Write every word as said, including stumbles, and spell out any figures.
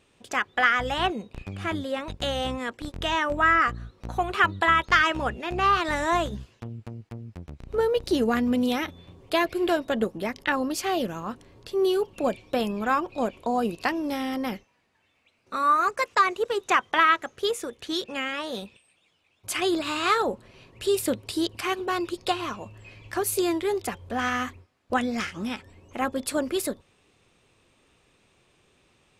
จับปลาเล่นถ้าเลี้ยงเองอ่ะพี่แก้วว่าคงทำปลาตายหมดแน่ๆเลยเมื่อไม่กี่วันมาเนี้ยแก้วเพิ่งโดนปลาดุกยักษ์เอาไม่ใช่หรอที่นิ้วปวดเป่งร้องโอดโอยอยู่ตั้งนานน่ะอ๋อก็ตอนที่ไปจับปลากับพี่สุทธิไงใช่แล้วพี่สุทธิข้างบ้านพี่แก้วเขาเซียนเรื่องจับปลาวันหลังอ่ะเราไปชวนพี่สุทธิ